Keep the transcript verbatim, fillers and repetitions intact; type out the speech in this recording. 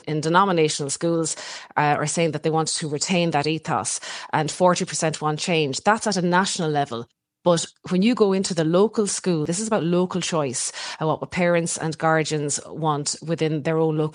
in denominational schools uh, are saying that they want to retain that ethos, and forty percent want change. That's at a national level. But when you go into the local school, this is about local choice and what parents and guardians want within their own local